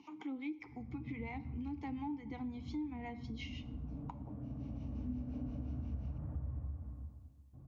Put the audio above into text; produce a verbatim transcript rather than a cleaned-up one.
Folkloriques ou populaires, notamment des derniers films à l'affiche.